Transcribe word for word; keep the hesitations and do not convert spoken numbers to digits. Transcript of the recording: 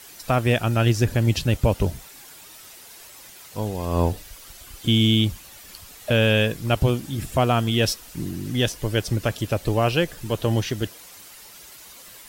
podstawie analizy chemicznej potu. O wow. I, yy, na, i falami jest, jest powiedzmy taki tatuażyk, bo to musi być